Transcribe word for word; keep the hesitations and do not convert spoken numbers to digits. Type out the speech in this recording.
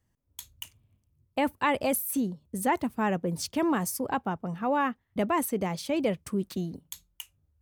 F R S C za ta fara binciken masu ababen hawa da ba su da shaidar tuƙi.